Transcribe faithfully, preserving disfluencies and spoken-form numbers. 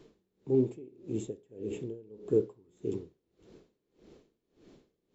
Mooncake is a traditional local cuisine.